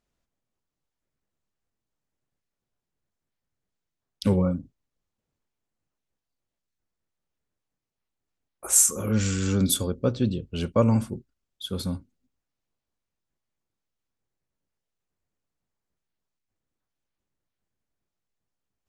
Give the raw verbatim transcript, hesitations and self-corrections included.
Ouais. Ça, je ne saurais pas te dire. J'ai pas l'info sur ça.